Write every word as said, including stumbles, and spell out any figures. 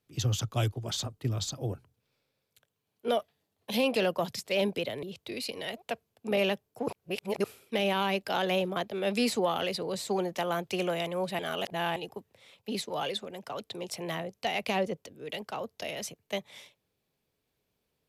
isossa kaikuvassa tilassa on? No henkilökohtaisesti en pidä niihtyisinä, että meillä kun meidän aikaa leimaa tämä visuaalisuus, suunnitellaan tiloja, niin usein aletaan niin kuin visuaalisuuden kautta, miltä se näyttää ja käytettävyyden kautta ja sitten